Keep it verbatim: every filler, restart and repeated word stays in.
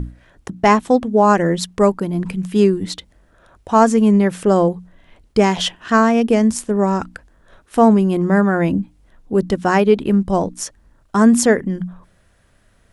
the baffled waters, broken and confused, pausing in their flow, dash high against the rock, foaming and murmuring, with divided impulse, uncertain